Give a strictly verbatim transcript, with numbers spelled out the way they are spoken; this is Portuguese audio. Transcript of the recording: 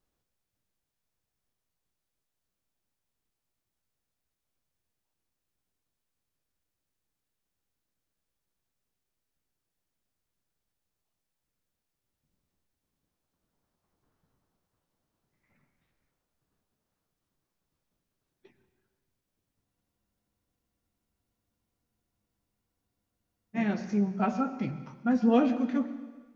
É assim um passatempo. Mas lógico que eu